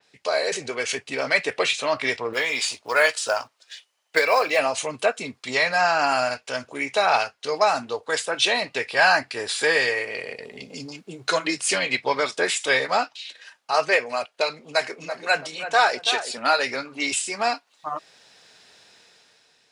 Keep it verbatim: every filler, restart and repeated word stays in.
i paesi dove effettivamente poi ci sono anche dei problemi di sicurezza, però li hanno affrontati in piena tranquillità, trovando questa gente che anche se in, in- in condizioni di povertà estrema aveva una, tal- una- una- una dignità eccezionale, grandissima,